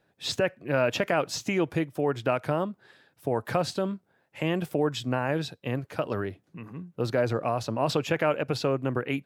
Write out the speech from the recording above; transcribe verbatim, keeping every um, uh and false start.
Ste- uh, check out steel pig forge dot com for custom hand-forged knives and cutlery. Mm-hmm. Those guys are awesome. Also, check out episode number eight